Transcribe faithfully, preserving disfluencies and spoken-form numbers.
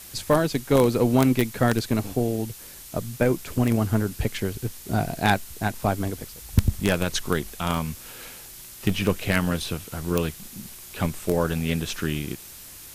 as far as it goes, a one gig card is going to hold about twenty-one hundred pictures if, uh, at at five megapixels. Yeah, that's great. Um, digital cameras have, have really come forward in the industry.